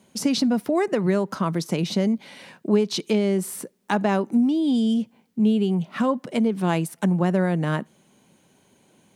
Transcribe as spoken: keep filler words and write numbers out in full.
conversation before the real conversation, which is about me needing help and advice on whether or not